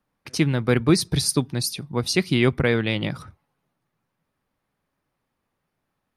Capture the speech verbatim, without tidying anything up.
активной борьбы с преступностью во всех ее проявлениях.